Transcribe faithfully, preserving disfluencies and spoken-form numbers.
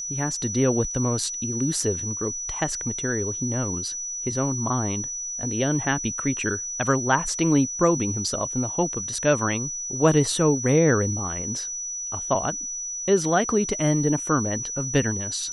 He has to deal with the most elusive and grotesque material he knows, his own mind, and the unhappy creature everlastingly probing himself in the hope of discovering what is so rare in minds, a thought, is likely to end in a ferment of bitterness.